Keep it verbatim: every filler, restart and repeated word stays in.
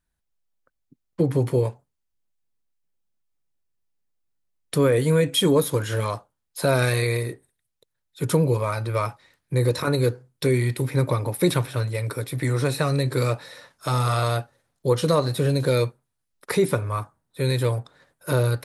不不不，对，因为据我所知啊，在就中国吧，对吧？那个他那个对于毒品的管控非常非常严格。就比如说像那个呃，我知道的就是那个 K 粉嘛，就是那种。